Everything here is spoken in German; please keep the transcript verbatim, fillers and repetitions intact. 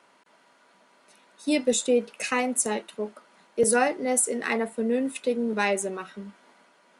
Hier besteht kein Zeitdruck, wir sollten es in einer vernünftigen Weise machen.